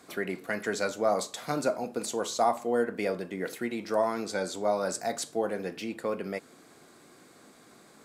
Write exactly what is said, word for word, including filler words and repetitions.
three D printers, as well as tons of open source software to be able to do your three D drawings, as well as export into G code to make